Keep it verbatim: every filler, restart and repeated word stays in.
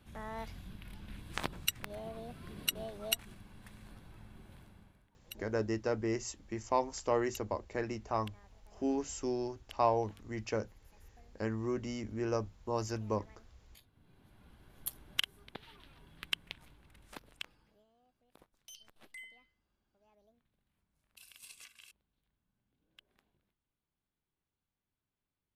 ஆறு ஏழு ஏழு. Get a database. We found stories about Kelly Tang, Hu Su Tao Richard, and Rudy Willem Mosenberg.